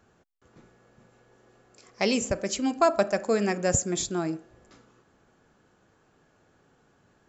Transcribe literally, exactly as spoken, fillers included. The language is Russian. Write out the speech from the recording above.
алиса почему папа такой иногда смешной